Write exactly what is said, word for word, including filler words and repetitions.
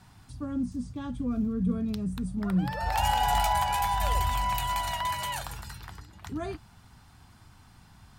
From Saskatchewan who are joining us this morning. Right